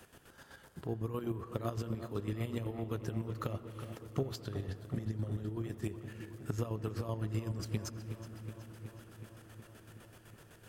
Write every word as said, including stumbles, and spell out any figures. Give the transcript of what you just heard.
Po broju razrednih odjeljenja ovoga trenutka postoje minimalni uvjeti za održavanje jednosmjenskog